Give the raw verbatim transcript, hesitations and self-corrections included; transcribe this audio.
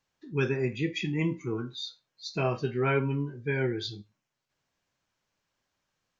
whether Egyptian influence started Roman verism.